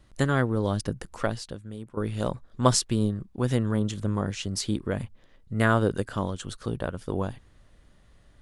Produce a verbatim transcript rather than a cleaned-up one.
Then I realized that the crest of Maybury Hill must be in, within range of the Martian's heat ray, now that the college was cleared out of the way.